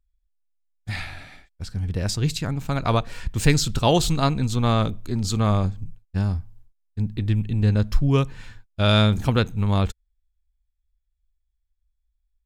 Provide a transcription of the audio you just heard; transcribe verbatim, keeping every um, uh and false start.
ich weiß gar nicht mehr, wie der erste richtig angefangen hat, aber du fängst so draußen an, in so einer, in so einer, ja, in, in, dem, in der Natur, äh, kommt halt normal